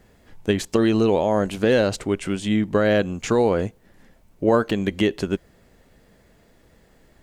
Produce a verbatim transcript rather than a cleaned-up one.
these three little orange vests, which was you, Brad, and Troy, working to get to the